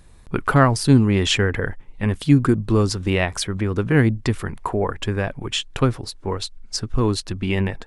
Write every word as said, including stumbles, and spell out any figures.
But Carl soon reassured her, and a few good blows of the axe revealed a very different core to that which Teufelsborst supposed to be in it.